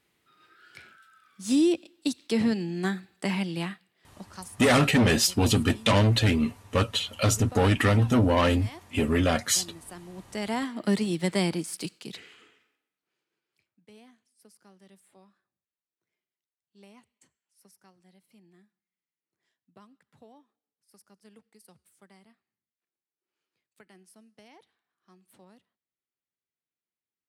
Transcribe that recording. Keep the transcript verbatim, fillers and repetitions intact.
Gi ikke hundene det hellige. The alchemist was a bit daunting, but as the boy drank the wine, he relaxed. Og rive dere i stykker. Be, så skal dere få. Let, så skal dere finne. Bank på, så skal det lukkes opp for dere. For den som ber, han får.